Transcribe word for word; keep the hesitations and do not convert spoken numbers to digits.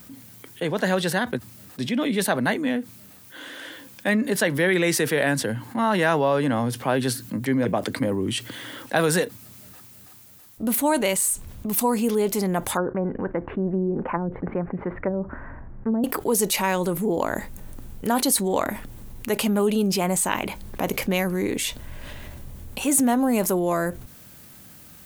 hey, what the hell just happened? Did you know you just have a nightmare? And it's like very laissez-faire answer. Well, yeah, well, you know, it's probably just dreaming about the Khmer Rouge. That was it. Before this, before he lived in an apartment with a T V and couch in San Francisco, Mike was a child of war. Not just war, the Cambodian genocide by the Khmer Rouge. His memory of the war,